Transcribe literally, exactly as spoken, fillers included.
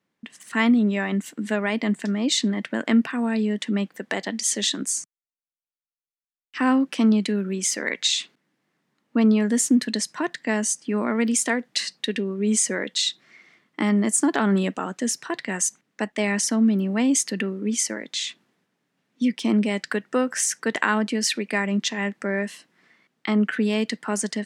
finding your inf- the right information, it will empower you to make the better decisions. How can you do research? When you listen to this podcast, you already start to do research. And it's not only about this podcast, but there are so many ways to do research. You can get good books, good audios regarding childbirth, and create a positive